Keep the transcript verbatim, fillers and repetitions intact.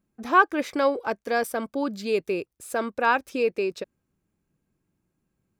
राधाकृष्णौ अत्र सम्पूज्येते सम्प्रार्थ्येते च।